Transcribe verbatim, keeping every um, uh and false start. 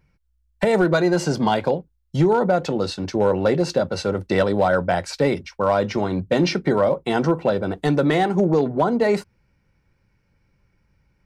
Hey everybody, this is Michael. You are about to listen to our latest episode of Daily Wire Backstage, where I join Ben Shapiro, Andrew Klavan, and the man who will one day